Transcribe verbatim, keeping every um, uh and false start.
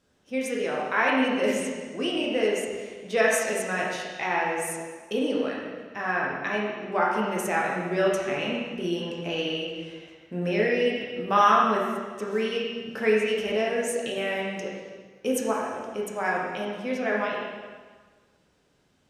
Here's the deal. I need this. We need this just as much as anyone. Um, I'm walking this out in real time, being a married mom with three crazy kiddos, and it's wild. It's wild. And here's what I want you